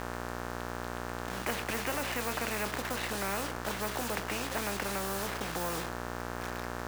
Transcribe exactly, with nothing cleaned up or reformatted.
Després de la seva carrera professional, es va convertir en entrenador de futbol.